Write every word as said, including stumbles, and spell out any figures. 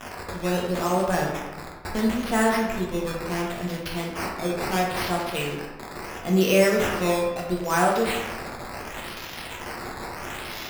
what it was all about. Seventy thousand people were camped under tents outside the stockade, and the air was full of the wildest